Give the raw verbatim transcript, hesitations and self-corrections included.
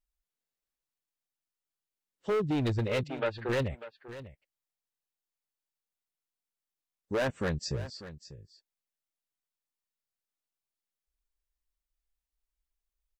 Poldine is an antimuscarinic. References. References.